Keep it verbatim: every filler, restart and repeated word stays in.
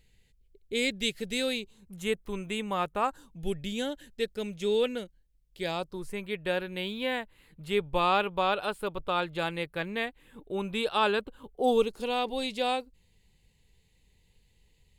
एह् दिखदे होई जे तुं'दी माता बुड्ढियां ते कमजोर न, क्या तुसें गी डर नेईं ऐ जे बार-बार अस्पताल जाने कन्नै उं'दी हालत होर खराब होई जाह्‌ग?